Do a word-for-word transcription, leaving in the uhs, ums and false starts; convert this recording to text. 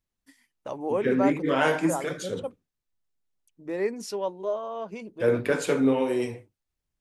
طب وقول لي وكان بقى، بيجي كنت معاه بتحط كيس عليه كاتشب. كاتشب؟ برنس والله، كان برنس. كاتشب نوع ايه؟